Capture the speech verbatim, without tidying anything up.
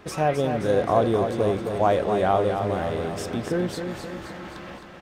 Just having the audio play quietly out of my speakers.